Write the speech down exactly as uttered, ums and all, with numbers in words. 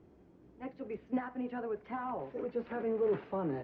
Next, you'll be snapping each other with towels. We're just having a little fun, Ed.